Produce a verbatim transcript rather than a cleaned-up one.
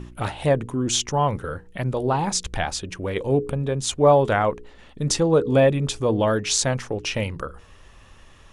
A head grew stronger, and the last passageway opened and swelled out until it led into the large central chamber.